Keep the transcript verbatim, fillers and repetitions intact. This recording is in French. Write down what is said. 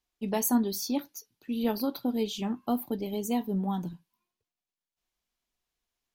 Du bassin de Syrte, plusieurs autres régions offrent des réserves moindres.